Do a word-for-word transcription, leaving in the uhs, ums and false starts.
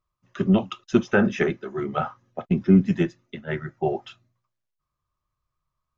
It could not substantiate the rumor, but included it in a report.